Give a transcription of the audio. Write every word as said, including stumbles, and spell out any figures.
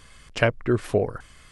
Chapter four